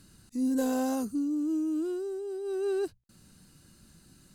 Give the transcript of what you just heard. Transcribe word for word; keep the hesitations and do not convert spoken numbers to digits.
ラフ